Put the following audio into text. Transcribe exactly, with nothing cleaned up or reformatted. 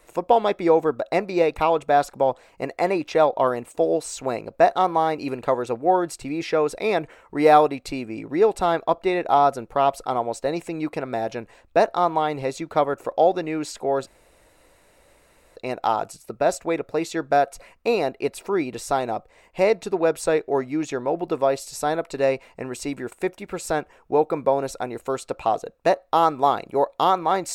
Football might be over, but N B A, college basketball, and N H L are in full swing. BetOnline even covers awards, T V shows, and reality T V. Real-time, updated odds and props on almost anything you can imagine. BetOnline has you covered for all the news, scores, and odds. It's the best way to place your bets, and it's free to sign up. Head to the website or use your mobile device to sign up today and receive your fifty percent welcome bonus on your first deposit. BetOnline, your online